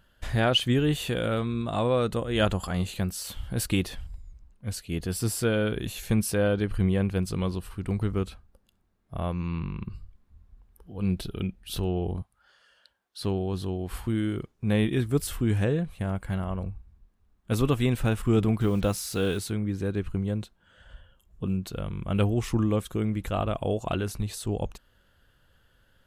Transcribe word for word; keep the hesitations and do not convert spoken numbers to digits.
Ja, schwierig, ähm, aber doch, ja doch, eigentlich ganz, es geht. Es geht. Es ist, äh, ich finde es sehr deprimierend, wenn es immer so früh dunkel wird. Ähm, und, und so, so, so früh, nee, wird's früh hell? Ja, keine Ahnung. Es wird auf jeden Fall früher dunkel und das äh, ist irgendwie sehr deprimierend. Und ähm, an der Hochschule läuft irgendwie gerade auch alles nicht so optimal.